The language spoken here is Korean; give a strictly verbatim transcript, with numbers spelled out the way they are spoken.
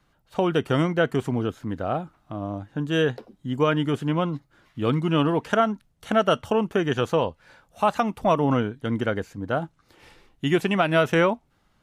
서울대 경영대학 교수 모셨습니다. 어, 현재 이관희 교수님은 연구년으로 캐난, 캐나다 토론토에 계셔서 화상통화로 오늘 연결하겠습니다. 이 교수님 안녕하세요.